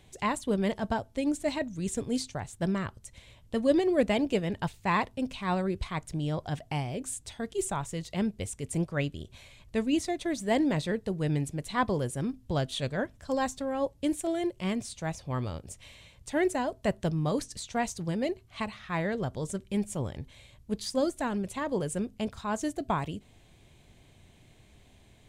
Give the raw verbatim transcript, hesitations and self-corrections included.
asked women about things that had recently stressed them out. The women were then given a fat and calorie-packed meal of eggs, turkey sausage, and biscuits and gravy. The researchers then measured the women's metabolism, blood sugar, cholesterol, insulin, and stress hormones. Turns out that the most stressed women had higher levels of insulin, which slows down metabolism and causes the body